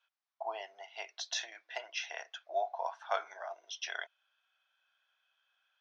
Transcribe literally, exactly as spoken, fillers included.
Gwynn hit two pinch-hit walk-off home runs during